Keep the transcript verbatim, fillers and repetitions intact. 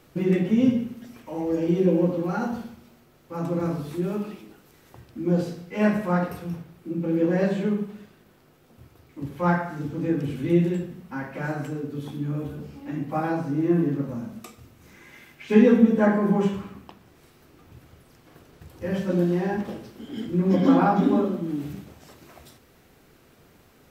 Vir aqui, ou a ir ao outro lado, para adorar o Senhor, mas é de facto um privilégio o facto de podermos vir à casa do Senhor em paz e em liberdade. Gostaria de meditar convosco esta manhã numa parábola